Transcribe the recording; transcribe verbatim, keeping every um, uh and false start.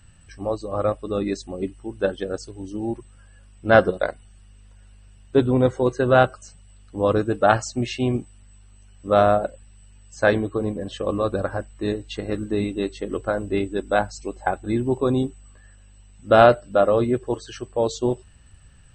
شما ظاهرا خدای اسماعیل پور در جلسه حضور ندارن. بدون فوت وقت وارد بحث میشیم و سعی میکنیم انشاءالله در حد چهل دقیقه چهل و پنج دقیقه بحث رو تقریر بکنیم. بعد برای پرسش و پاسخ